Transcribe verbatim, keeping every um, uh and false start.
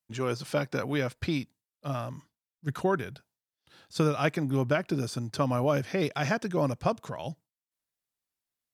enjoy is the fact that we have Pete um, recorded so that I can go back to this and tell my wife, hey, I had to go on a pub crawl